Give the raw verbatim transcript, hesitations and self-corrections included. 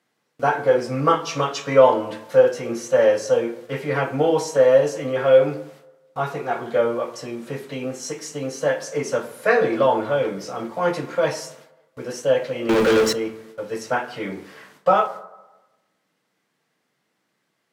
That goes much, much beyond thirteen stairs. So if you have more stairs in your home, I think that would go up to fifteen, sixteen steps. It's a very long hose. I'm quite impressed with the stair cleaning ability of this vacuum. But